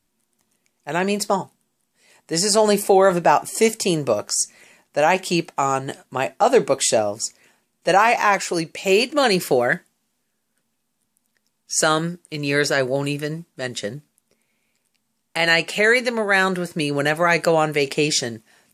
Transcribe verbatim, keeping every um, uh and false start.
And I mean small. This is only four of about fifteen books that I keep on my other bookshelves that I actually paid money for. Some in years I won't even mention. And I carry them around with me whenever I go on vacation